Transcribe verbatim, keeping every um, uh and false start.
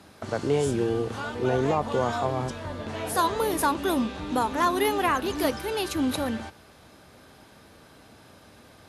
แบบนี้อยู่ในรอบตัวเขาครับสองมือสองกลุ่มบอกเล่าเรื่องราวที่เกิดขึ้นในชุมชน